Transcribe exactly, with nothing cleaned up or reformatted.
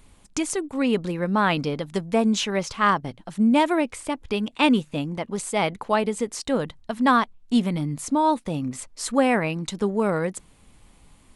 disagreeably reminded of the Venturist habit of never accepting anything that was said quite as it stood, of not, even in small things, swearing to the words